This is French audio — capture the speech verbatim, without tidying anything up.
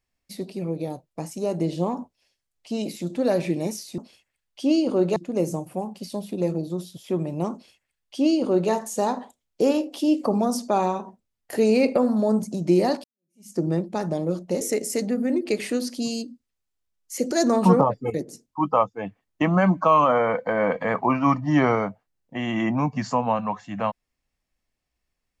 ceux qui regardent. Parce qu'il y a des gens qui, surtout la jeunesse, qui regardent tous les enfants qui sont sur les réseaux sociaux maintenant, qui regardent ça et qui commencent par créer un monde idéal qui n'existe même pas dans leur tête. C'est devenu quelque chose qui... C'est très dangereux, tout à fait, en fait. Tout à fait. Et même quand euh, euh, aujourd'hui, euh, et nous qui sommes en Occident,